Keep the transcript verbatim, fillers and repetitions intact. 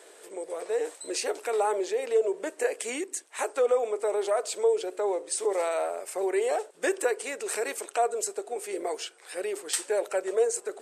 الموضوع هذا مش يبقى العام الجاي، لأنه بالتأكيد حتى لو ما تراجعتش موجة توا بصورة فورية، بالتأكيد الخريف القادم ستكون فيه موجة، الخريف والشتاء القادمين ستكون